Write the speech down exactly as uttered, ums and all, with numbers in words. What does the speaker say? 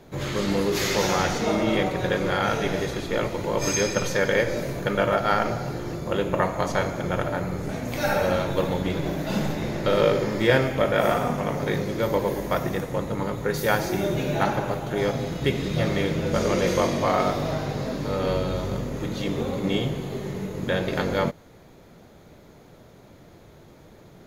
Menurut informasi yang kita dengar di media sosial bahwa beliau terseret kendaraan oleh perampasan kendaraan e, bermobil. E, kemudian pada malam hari ini juga Bapak Bupati Jeneponto mengapresiasi langkah patriotik yang dilakukan oleh Bapak e, Puji ini dan dianggap